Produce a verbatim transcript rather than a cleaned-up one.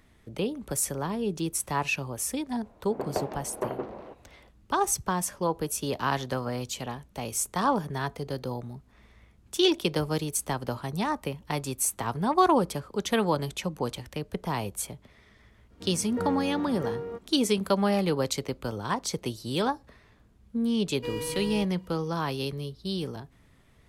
День посилає дід старшого сина ту козу пасти. Пас-пас хлопець її аж до вечора, та й став гнати додому. Тільки до воріт став доганяти, а дід став на воротях у червоних чоботях та й питається: «Кізонько моя мила, кізонько моя люба, чи ти пила, чи ти їла?» «Ні, дідусю, я й не пила, я й не їла».